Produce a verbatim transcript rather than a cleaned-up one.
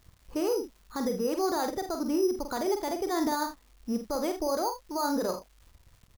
ஹே, அந்த கேமோட அடுத்த பகுதி இப்போ கடையில கிடைக்குதாண்டா. இப்பவே போறோம், வாங்குறோம்.